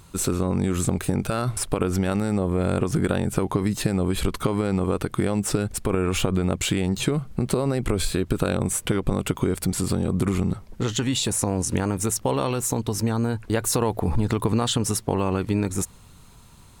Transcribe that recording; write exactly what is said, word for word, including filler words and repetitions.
Sezon już zamknięta, spore zmiany, nowe rozegranie całkowicie, nowy środkowy, nowy atakujący, spore roszady na przyjęciu. No to najprościej pytając, czego pan oczekuje w tym sezonie od drużyny? Rzeczywiście są zmiany w zespole, ale są to zmiany jak co roku. Nie tylko w naszym zespole, ale w innych zespołach.